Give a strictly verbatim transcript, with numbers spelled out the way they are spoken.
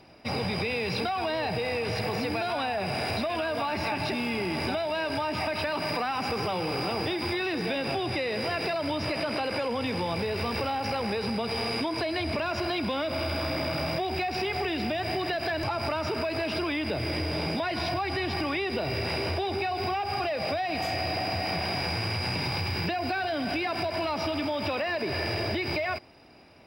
Convivência, não é, desse, você vai não lá, é, não é mais aquela, não é mais aquela praça, Saúl. Não. Infelizmente, por quê? Não é aquela música cantada pelo Ronivon, a mesma praça, o mesmo banco. Não tem nem praça nem banco, porque simplesmente por determinar a praça foi destruída. Mas foi destruída porque o próprio prefeito deu garantia à população de Monte Oreb de que a